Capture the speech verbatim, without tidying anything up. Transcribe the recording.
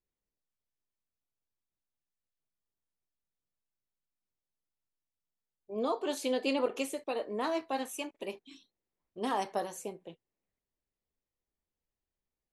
No, pero si no tiene por qué ser para, nada es para siempre, nada es para siempre.